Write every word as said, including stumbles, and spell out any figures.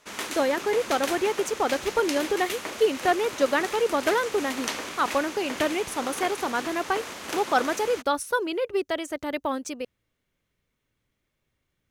ଦୟାକରି ତରବରିଆ କିଛି ପଦକ୍ଷେପ ନିଅନ୍ତୁ ନାହିଁ କି ଇଣ୍ଟରନେଟ୍ ଯୋଗାଣକାରୀ ବଦଳାନ୍ତୁ ନାହିଁ। ଆପଣଙ୍କ ଇଣ୍ଟରନେଟ୍ ସମସ୍ୟାର ସମାଧାନ ପାଇଁ ମୋ କର୍ମଚାରୀ ଦଶ ମିନିଟ୍ ଭିତରେ ସେଠାରେ ପହଞ୍ଚିବେ।